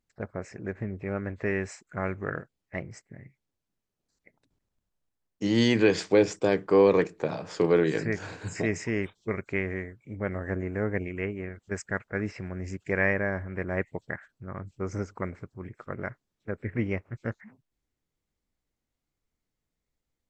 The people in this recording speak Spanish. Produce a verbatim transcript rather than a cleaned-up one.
Está fácil, definitivamente es Albert Einstein. Y respuesta correcta, súper bien. Sí, sí, sí, porque, bueno, Galileo Galilei es descartadísimo, ni siquiera era de la época, ¿no? Entonces, cuando se publicó la, la teoría.